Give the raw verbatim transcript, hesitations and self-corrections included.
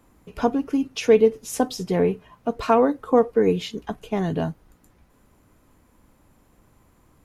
A publicly traded subsidiary of Power Corporation of Canada.